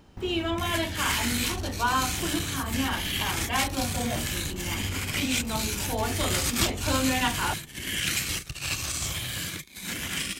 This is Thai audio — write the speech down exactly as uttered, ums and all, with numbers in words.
ดีมากๆเลยค่ะอันนี้ถ้าเกิดว่าคุณลูกค้าเนี่ยได้ตัวโปรโมทจริงๆเนี่ยจริงๆเรามีโค้ดส่วนลดพิเศษเพิ่มด้วยนะคะ